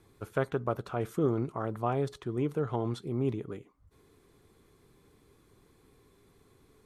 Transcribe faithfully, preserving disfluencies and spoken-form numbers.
affected by the typhoon are advised to leave their homes immediately.